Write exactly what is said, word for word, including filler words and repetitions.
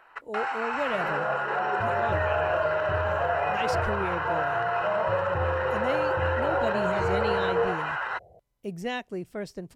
or, or whatever. Uh, nice career going. And they, nobody has any idea exactly, first and